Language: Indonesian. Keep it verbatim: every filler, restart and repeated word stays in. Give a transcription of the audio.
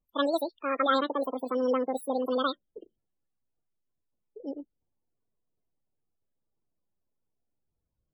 keren juga sih, uh, pada akhirnya kita bisa terus-terusan mengundang turis dari mancanegara ya. Hmm.